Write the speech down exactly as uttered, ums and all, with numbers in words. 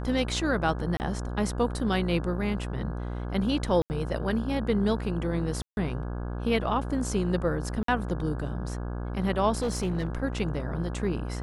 To make sure about the nest, I spoke to my neighbor ranchman, and he told me that when he had been milking during the spring, he had often seen the birds come out of the blue gums, and had also seen them perching there on the trees.